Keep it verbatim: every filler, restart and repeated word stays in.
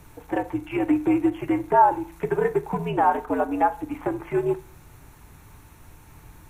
strategia dei paesi occidentali che dovrebbe culminare con la minaccia di sanzioni